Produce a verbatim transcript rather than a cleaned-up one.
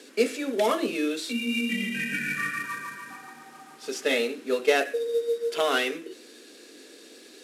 If you want to use sustain, you'll get time